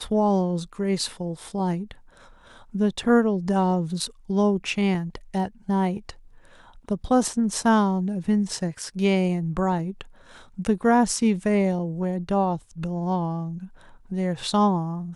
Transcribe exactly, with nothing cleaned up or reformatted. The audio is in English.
swallow's graceful flight, the turtle dove's low chant at night, the pleasant sound of insects gay and bright, the grassy vale where doth belong their song